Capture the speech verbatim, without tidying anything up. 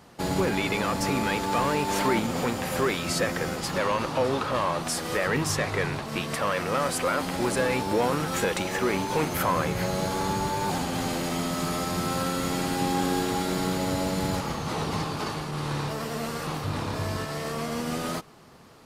We're leading our teammate by three point three seconds. They're on old hards. They're in second. The time last lap was a one thirty-three point five.